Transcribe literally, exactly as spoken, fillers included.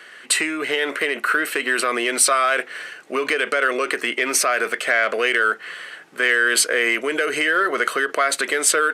two hand-painted crew figures on the inside. We'll get a better look at the inside of the cab later. There's a window here with a clear plastic insert,